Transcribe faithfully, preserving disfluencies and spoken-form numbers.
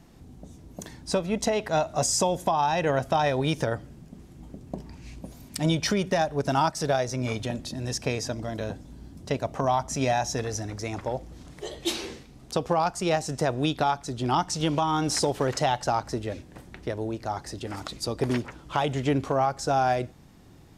So if you take a, a sulfide or a thioether and you treat that with an oxidizing agent, in this case I'm going to take a peroxy acid as an example. So peroxy acids have weak oxygen-oxygen bonds. Sulfur attacks oxygen if you have a weak oxygen-oxygen. So it could be hydrogen peroxide,